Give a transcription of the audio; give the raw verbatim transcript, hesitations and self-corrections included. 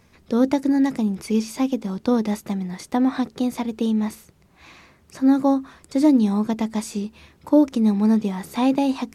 銅鐸の中に吊り下げて音を出すための下も発見されています。その後、徐々に大型化し、後期のものでは最大ひゃく